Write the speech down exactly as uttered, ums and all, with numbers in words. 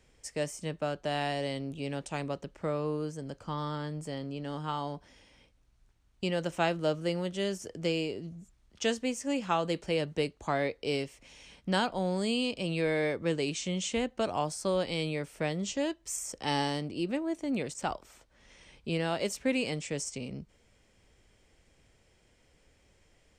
discussing about that, and, you know, talking about the pros and the cons, and, you know, how, you know, the five love languages, they just basically how they play a big part if not only in your relationship, but also in your friendships and even within yourself. You know, it's pretty interesting.